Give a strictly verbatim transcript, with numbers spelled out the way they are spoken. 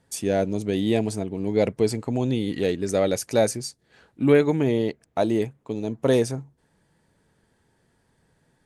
universidad nos veíamos en algún lugar pues en común y, y ahí les daba las clases. Luego me alié con una empresa